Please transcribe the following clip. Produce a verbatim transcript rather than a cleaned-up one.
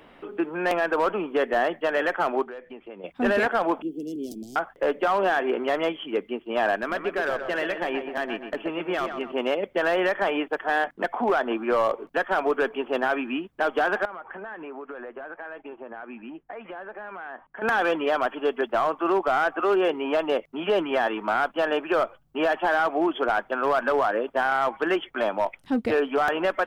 နိုင်ငံသဘောတူညီချက်တိုင်းပြန်လည်လက်ခံဖို့အတွက်ပြင်ဆင်တယ်ပြန်လည်လက်ခံဖို့ပြင်ဆင်တဲ့နေရာမှာအကြောင်းအရာတွေအများကြီးရှိတယ်ပြင်ဆင်ရတာနံပါတ်တစ်ကတော့ပြန်လည်လက်ခံရေးစခန်းတွေအစဉ်အပြည့်အောင်ပြင်ဆင်တယ်ပြန်လည်လက်ခံရေးစခန်းနှစ်ခုကနေပြီးတော့လက်ခံဖို့အတွက်ပြင်ဆင်ထားပြီးပြီနောက်ဂျားစခန်းမှာခဏနေဖို့အတွက်လည်းဂျားစခန်းလည်းပြင်ဆင်ထားပြီးပြီအဲဒီဂျားစခန်းမှာခဏပဲနေရမှာဖြစ်တဲ့အတွက်ကြောင့်သူတို့ကသူတို့ရဲ့နေရတဲ့နီးတဲ့နေရာတွေမှာပြန်လည်ပြီးတော့နေရာချထားဖို့ဆိုတာကျွန်တော်တို့ကလုပ်ရတယ်ဒါ village plan ပေါ့ရွာတွေနဲ့ပတ်